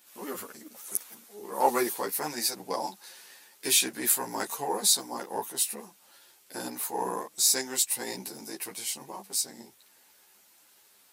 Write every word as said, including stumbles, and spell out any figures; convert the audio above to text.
We were, we were already quite friendly. He said, well, it should be for my chorus and my orchestra and for singers trained in the tradition of opera singing.